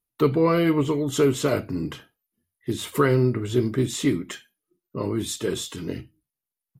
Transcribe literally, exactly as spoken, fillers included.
The boy was also saddened. His friend was in pursuit of his destiny.